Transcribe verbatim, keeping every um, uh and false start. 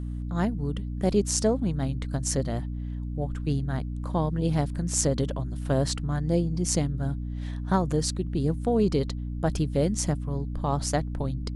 I would that it still remained to consider what we might calmly have considered on the first Monday in December, how this could be avoided, but events have rolled past that point,